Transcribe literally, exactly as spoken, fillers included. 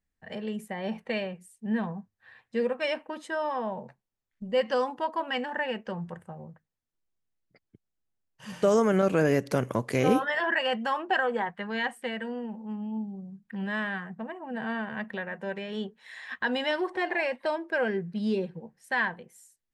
Elisa, este es. No. Yo creo que yo escucho de todo un poco menos reggaetón, por favor. Todo menos reggaetón, ok. Todo menos reggaetón, pero ya te voy a hacer un, un- una, ¿cómo es? Una aclaratoria ahí. A mí me gusta el reggaetón, pero el viejo, ¿sabes?